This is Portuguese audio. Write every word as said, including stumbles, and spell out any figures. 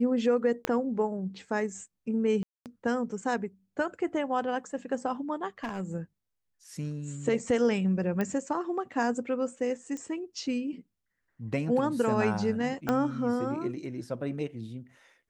E o jogo é tão bom, te faz imergir tanto, sabe? Tanto que tem uma hora lá que você fica só arrumando a casa. Sei Sim, se você lembra, mas você só arruma a casa pra você se sentir um dentro do androide, cenário. né? Isso, ele, Aham. ele, ele só para imergir.